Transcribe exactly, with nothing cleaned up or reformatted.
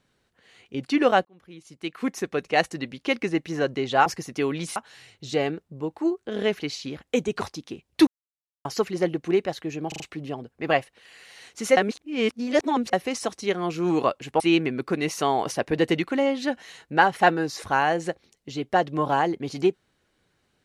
Et tu l'auras compris si tu écoutes ce podcast depuis quelques épisodes déjà, parce que c'était au lycée. J'aime beaucoup réfléchir et décortiquer tout. Alors, sauf les ailes de poulet parce que je mange plus de viande. Mais bref, c'est cette amie qui a fait sortir un jour, je pensais, mais me connaissant, ça peut dater du collège, ma fameuse phrase « J'ai pas de morale, mais j'ai des